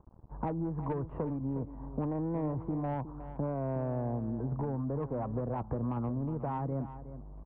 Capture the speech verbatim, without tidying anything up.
agli sgoccioli di un ennesimo eh, sgombero che avverrà per mano militare